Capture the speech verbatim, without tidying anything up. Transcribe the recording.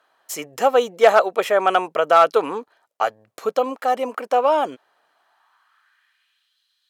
सिद्धवैद्यः उपशमनं प्रदातुम् अद्भुतं कार्यं कृतवान्।